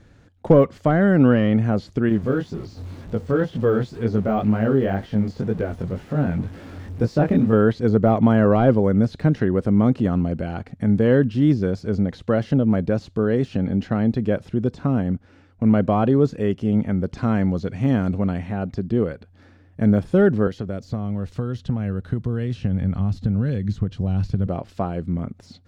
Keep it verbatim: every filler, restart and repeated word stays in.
Quote, Fire and Rain has three verses. The first verse is about my reactions to the death of a friend. The second verse is about my arrival in this country with a monkey on my back, and there Jesus is an expression of my desperation in trying to get through the time when my body was aching and the time was at hand when I had to do it. And the third verse of that song refers to my recuperation in Austin Riggs, which lasted about five months.